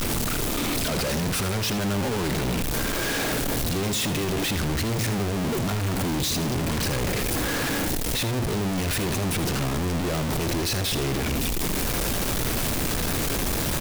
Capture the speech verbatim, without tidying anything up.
Uiteindelijk verhuisde men naar Oregon. Jane studeerde psychologie en begon nagenoeg koers in de praktijk. Ze hielp onder meer Vietnam-veteranen en Indiaan-P T S S-leden.